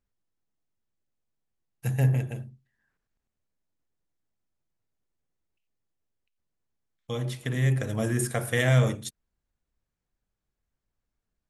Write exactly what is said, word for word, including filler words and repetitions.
Pode crer, cara. Mas esse café, eu te-